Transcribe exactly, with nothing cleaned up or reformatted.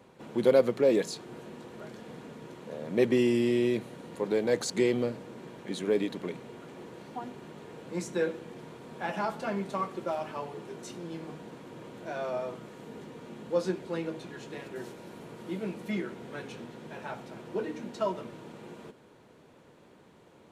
We don't have the players. Uh, maybe for the next game, he's ready to play. Mister, at halftime you talked about how the team uh, wasn't playing up to your standard. Even fear you mentioned at halftime. What did you tell them